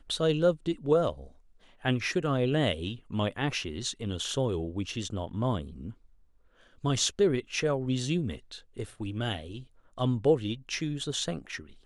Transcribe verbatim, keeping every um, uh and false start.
I loved it well, and should I lay my ashes in a soil which is not mine, my spirit shall resume it, if we may, unbodied choose a sanctuary.